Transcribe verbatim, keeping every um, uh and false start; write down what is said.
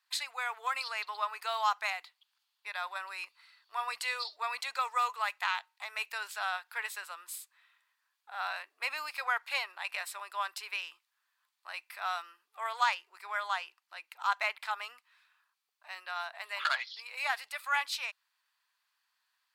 actually wear a warning label when we go op-ed. You know, when we when we do when we do go rogue like that and make those uh, criticisms. Uh, maybe we could wear a pin, I guess, when we go on T V, like um, or a light. We could wear a light, like op-ed coming, and uh, and then right. yeah, to differentiate.